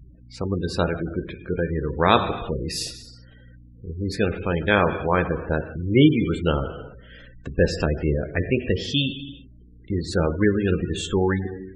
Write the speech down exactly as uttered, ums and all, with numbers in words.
someone decided it would be a good idea to rob the place. And he's going to find out why that, that maybe was not the best idea. I think the heat is uh, really going to be the story